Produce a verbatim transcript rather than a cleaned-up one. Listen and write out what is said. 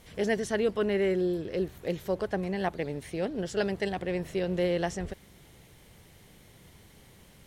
Es necesario poner el, el, el foco también en la prevención, no solamente en la prevención de las enfermedades.